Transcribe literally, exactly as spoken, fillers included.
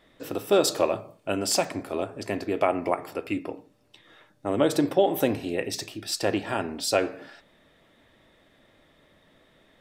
for the first colour, and the second colour is going to be a band black for the pupil. Now the most important thing here is to keep a steady hand, so